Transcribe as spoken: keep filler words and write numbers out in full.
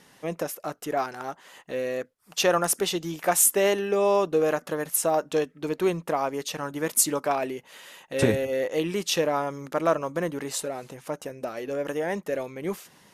a, a Tirana eh, c'era una specie di castello dove era attraversato, cioè, dove tu entravi e c'erano diversi locali Sì. eh, e lì c'era, mi parlarono bene di un ristorante, infatti andai, dove praticamente era un menù